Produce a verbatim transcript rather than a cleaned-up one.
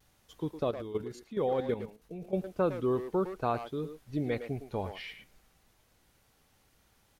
escutadores que olham um computador portátil de Macintosh.